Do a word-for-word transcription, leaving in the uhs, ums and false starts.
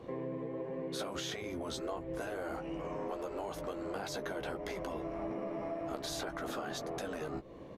So she was not there when the Northmen massacred her people and sacrificed Dillion.